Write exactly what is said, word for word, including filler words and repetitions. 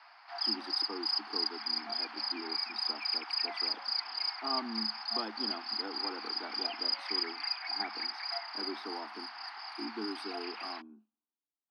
he was exposed to COVID and had to deal with some stuff. That's that's right. Um, but you know, whatever. That that that sort of happens every so often. There's a um,